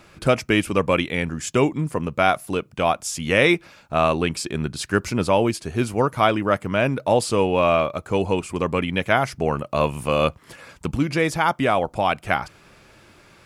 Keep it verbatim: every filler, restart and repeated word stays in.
touch base with our buddy Andrew Stoughton from the bat flip dot c a. Uh, links in the description, as always, to his work. Highly recommend. Also, uh, a co-host with our buddy Nick Ashbourne of uh, the Blue Jays Happy Hour podcast.